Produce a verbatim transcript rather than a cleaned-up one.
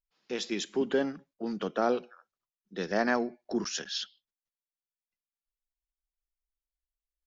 Es disputen un total de dèneu curses.